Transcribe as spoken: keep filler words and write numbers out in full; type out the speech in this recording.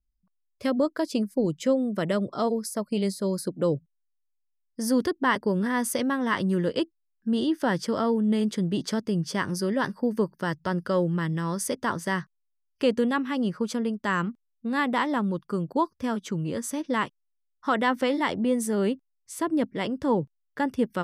theo bước các chính phủ Trung và Đông Âu sau khi Liên Xô sụp đổ. Dù thất bại của Nga sẽ mang lại nhiều lợi ích, Mỹ và châu Âu nên chuẩn bị cho tình trạng rối loạn khu vực và toàn cầu mà nó sẽ tạo ra. Kể từ năm hai nghìn không trăm lẻ tám, Nga đã là một cường quốc theo chủ nghĩa xét lại. Họ đã vẽ lại biên giới, sáp nhập lãnh thổ, can thiệp vào